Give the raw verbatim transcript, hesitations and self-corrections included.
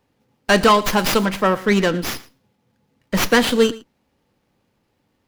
adults have so much more freedoms, especially